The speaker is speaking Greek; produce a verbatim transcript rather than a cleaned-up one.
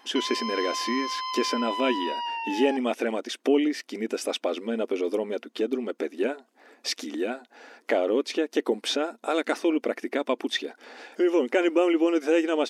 σε συνεργασίες και σε ναυάγια. Γέννημα θρέμα της πόλης κινείται στα σπασμένα πεζοδρόμια του κέντρου με παιδιά, σκυλιά, καρότσια και κομψά, αλλά καθόλου πρακτικά παπούτσια. Λοιπόν, κάνει μπαμ λοιπόν ότι θα έχει να μας